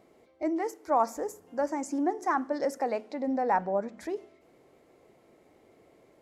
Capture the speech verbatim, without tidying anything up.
In this process, the semen sample is collected in the laboratory